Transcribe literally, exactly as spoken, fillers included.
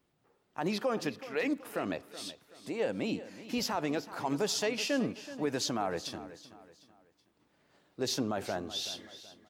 And he's going to drink from it. Dear me, he's having a conversation with the Samaritan. Listen, my friends,